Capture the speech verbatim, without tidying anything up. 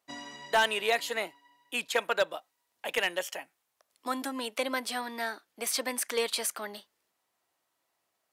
దాని రియాక్షనే ఈ చెంపదెబ్బ. I can understand. ముందు మీ ఇద్దరి మధ్య ఉన్న డిస్టర్బెన్స్ క్లియర్ చేసుకోండి.